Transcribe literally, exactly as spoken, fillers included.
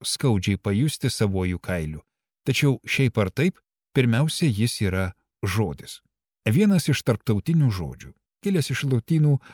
skaudžiai pajusti savojų kailiu. Tačiau šiaip ar taip, pirmiausia, jis yra žodis. Vienas iš tarptautinių žodžių, kilęs iš lotynų